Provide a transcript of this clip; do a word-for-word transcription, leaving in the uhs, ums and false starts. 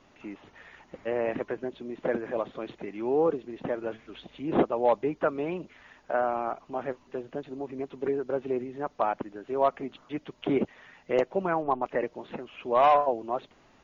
é, representantes do Ministério das Relações Exteriores, Ministério da Justiça, da O A B e também ah, uma representante do Movimento Brasileirismo e Apátridas. Eu acredito que, é, como é uma matéria consensual, nós